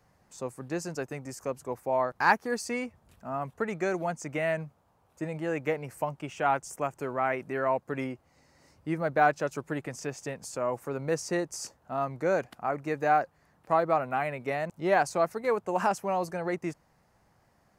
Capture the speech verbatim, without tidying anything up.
So for distance, I think these clubs go far. Accuracy, um, pretty good once again. Didn't really get any funky shots left or right. They're all pretty, even my bad shots were pretty consistent. So for the miss hits, um, good. I would give that probably about a nine again. Yeah, so I forget what the last one I was gonna rate these.